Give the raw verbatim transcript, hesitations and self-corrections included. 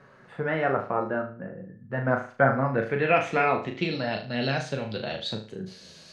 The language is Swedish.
för mig i alla fall den, den mest spännande. För det rasslar alltid till när jag, när jag läser om det där. Så att,